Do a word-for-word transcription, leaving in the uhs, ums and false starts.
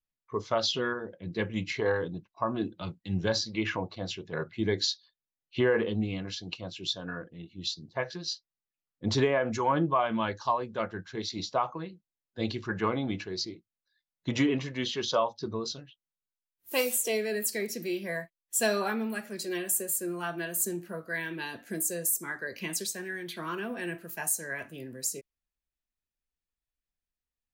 professor and deputy chair in the Department of Investigational Cancer Therapeutics here at M D Anderson Cancer Center in Houston, Texas. And today I'm joined by my colleague, Doctor Tracy Stockley. Thank you for joining me, Tracy. Could you introduce yourself to the listeners? Thanks, David. It's great to be here. So I'm a molecular geneticist in the lab medicine program at Princess Margaret Cancer Center in Toronto and a professor at the University.